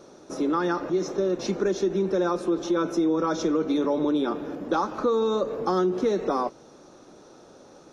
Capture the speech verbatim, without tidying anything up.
Sinaia este și președintele Asociației Orașelor din România. Dacă ancheta